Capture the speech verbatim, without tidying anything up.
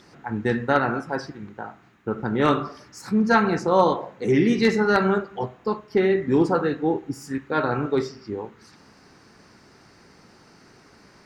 안 된다라는 사실입니다. 그렇다면 삼 장에서 엘리 제사장은 어떻게 묘사되고 있을까라는 것이지요.